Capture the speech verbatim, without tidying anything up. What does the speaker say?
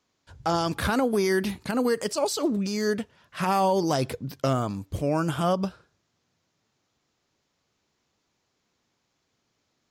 Um, kind of weird, kind of weird. It's also weird how like um, Pornhub